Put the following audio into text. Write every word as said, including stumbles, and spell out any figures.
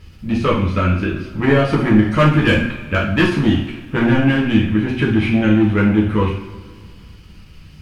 the circumstances, we are sufficiently confident that this week, Premier League, which is traditionally when the course